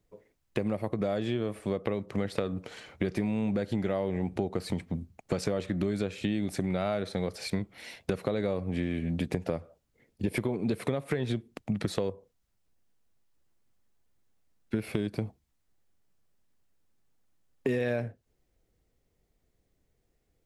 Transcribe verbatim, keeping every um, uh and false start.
terminar a faculdade, vai para o mestrado. Eu já tenho um background um pouco assim, tipo, vai ser, eu acho que dois artigos, seminários, um negócio assim. Deve ficar legal de, de tentar. Já fico, já fico na frente do, do pessoal. Perfeito. É,